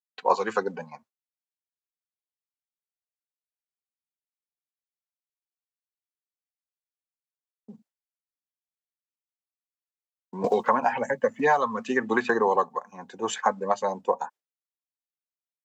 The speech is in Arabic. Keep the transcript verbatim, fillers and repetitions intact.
تبقى ظريفة جدًا يعني. م وكمان أحلى حتّة فيها لمّا تيجي البوليس يجري وراك بقى، يعني تدوس حد مثلًا توقّع